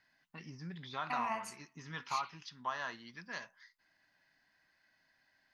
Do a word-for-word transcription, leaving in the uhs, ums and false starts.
Ya İzmir güzeldi ama bu arada. Evet. İ- İzmir tatil için bayağı iyiydi de.